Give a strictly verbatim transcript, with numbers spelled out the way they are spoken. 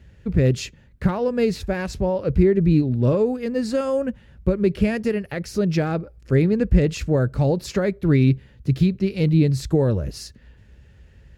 pitch. Colomé's fastball appeared to be low in the zone, but McCann did an excellent job framing the pitch for a called strike three to keep the Indians scoreless.